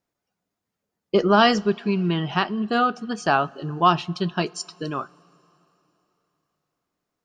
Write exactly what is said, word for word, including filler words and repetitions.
It lies between Manhattanville to the south and Washington Heights to the north.